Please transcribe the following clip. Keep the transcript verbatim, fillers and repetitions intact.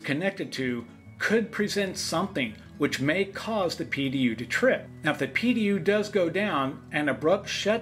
connected to could present something which may cause the P D U to trip. Now if the P D U does go down, an abrupt shutdown